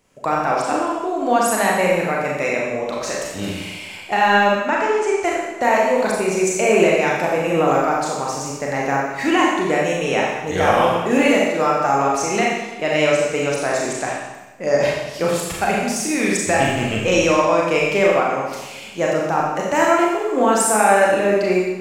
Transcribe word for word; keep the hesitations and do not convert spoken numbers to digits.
mukaan taustalla on muun muassa nämä tehdinrakenteiden muutokset. Mm. Mä kävin sitten, tää julkaistiin siis eilen ja kävin illalla katsomassa sitten näitä hylättyjä nimiä, mitä Joo. on yritetty antaa lapsille, ja ne ei sitten jostain syystä, äh, jostain syystä ei ole oikein kelvannut. Ja tota, täällä oli muun muassa löytyi